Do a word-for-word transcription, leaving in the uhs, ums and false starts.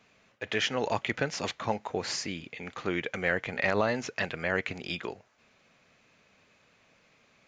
Additional occupants of Concourse C include American Airlines and American Eagle.